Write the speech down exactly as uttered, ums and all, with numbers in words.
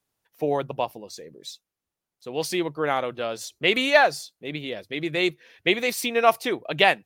for the Buffalo Sabres. So we'll see what Granato does. Maybe he has. Maybe he has. Maybe they've, maybe they've seen enough too. Again,